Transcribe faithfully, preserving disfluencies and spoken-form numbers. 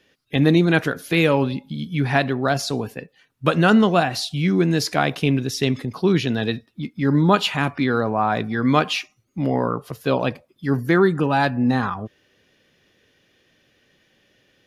And then even after it failed, you, you had to wrestle with it. But nonetheless, you and this guy came to the same conclusion that it, you're much happier alive. You're much more fulfilled. Like, you're very glad now.